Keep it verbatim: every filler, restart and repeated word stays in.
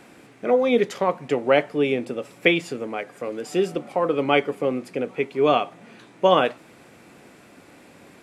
I don't want you to talk directly into the face of the microphone. This is the part of the microphone that's going to pick you up, but